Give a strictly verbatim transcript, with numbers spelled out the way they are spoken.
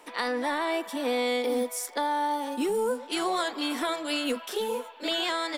I like it. It's like you, you want me hungry, you keep me on